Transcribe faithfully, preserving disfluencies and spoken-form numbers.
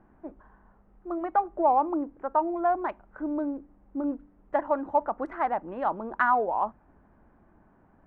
มึงไม่ต้องกลัวว่ามึงจะต้องเริ่มใหม่คือมึงมึงจะทนคบกับผู้ชายแบบนี้หรอมึงเอาเหรอ